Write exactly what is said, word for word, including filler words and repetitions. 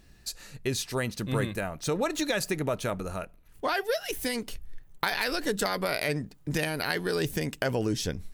is strange to break mm-hmm. down. So what did you guys think about Jabba the Hutt? Well, I really think, I, I look at Jabba and Dan, I really think evolution.